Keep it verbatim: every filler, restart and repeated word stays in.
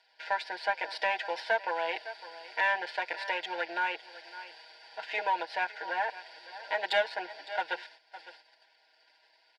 First and second stage will separate, and the second stage will ignite a few moments after that, and the jettison of the